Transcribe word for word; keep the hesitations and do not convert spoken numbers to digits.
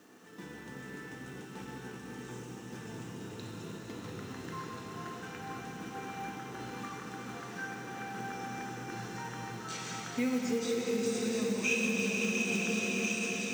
И вот здесь вот есть